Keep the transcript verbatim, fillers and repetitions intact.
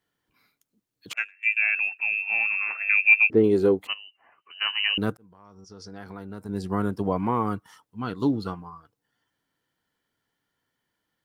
Thing is okay. Nothing bothers us and acting like nothing is running through our mind, we might lose our mind.